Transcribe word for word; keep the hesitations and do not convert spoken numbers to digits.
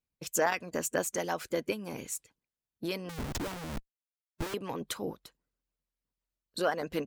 nicht sagen, dass das der Lauf der Dinge ist. Yin und Yang, Leben und Tod. So einem Pin